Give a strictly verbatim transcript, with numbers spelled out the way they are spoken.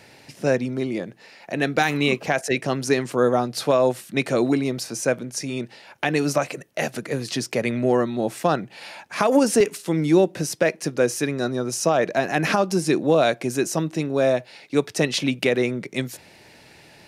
thirty million. And then bang, Niakate comes in for around twelve, Nico Williams for seventeen. And it was like an epic, it was just getting more and more fun. How was it from your perspective though, sitting on the other side? And, and how does it work? Is it something where you're potentially getting inf